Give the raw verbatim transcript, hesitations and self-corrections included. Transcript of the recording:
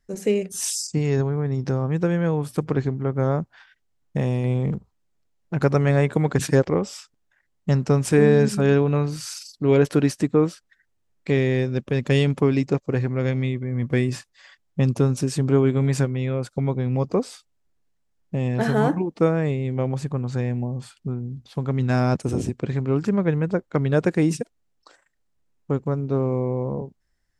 Sí. Sí, es muy bonito. A mí también me gusta, por ejemplo, acá, eh, acá también hay como que cerros. Entonces hay Mm, algunos lugares turísticos que, depe- que hay en pueblitos, por ejemplo, acá en mi, en mi país. Entonces siempre voy con mis amigos como que en motos. Eh, hacemos ajá. ruta y vamos y conocemos. mm, Son caminatas así. Por ejemplo, la última caminata, caminata que hice fue cuando